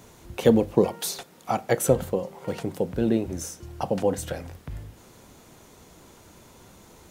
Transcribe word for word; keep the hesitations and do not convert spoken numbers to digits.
Keyboard pull-ups are excellent for, for him for building his upper body strength.